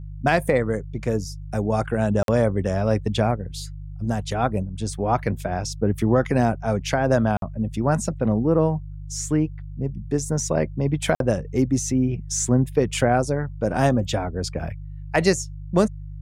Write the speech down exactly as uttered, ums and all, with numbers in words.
My favorite, because I walk around L A every day, I like the joggers. I'm not jogging, I'm just walking fast. But if you're working out, I would try them out. And if you want something a little sleek, maybe business-like, maybe try the A B C Slim Fit trouser. But I am a joggers guy. I just, once